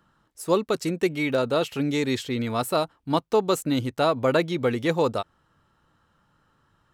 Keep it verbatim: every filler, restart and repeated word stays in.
ಸ್ವಲ್ಪ ಚಿಂತೆಗೀಡಾದ ಶೃಂಗೇರಿ ಶ್ರೀನಿವಾಸ ಮತ್ತೊಬ್ಬ ಸ್ನೇಹಿತ ಬಡಗಿ ಬಳಿಗೆ ಹೋದ.